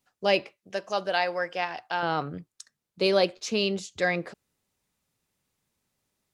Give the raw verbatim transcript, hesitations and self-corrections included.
like the club that I work at, um, they like changed during